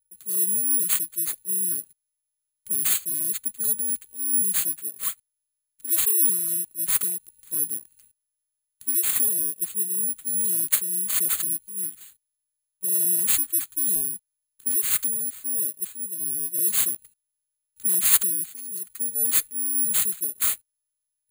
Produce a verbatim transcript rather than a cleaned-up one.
to play new messages only. Press five to play back all messages. Pressing nine will stop playback. Press zero if you want to turn the answering system off. While a message is playing, press star four if you want to erase it. Press star five to erase all messages.